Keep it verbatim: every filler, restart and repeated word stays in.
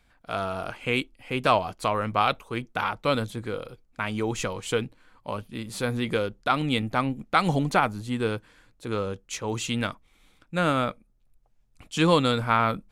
呃黑黑道啊找人把他腿打断的这个奶油小生哦，也算是一个当年当当红炸子鸡的这个球星啊。那之后呢，他